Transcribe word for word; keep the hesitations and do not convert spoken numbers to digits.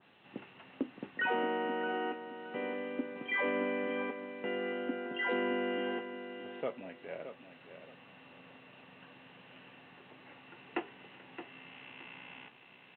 Something like that. Something like that.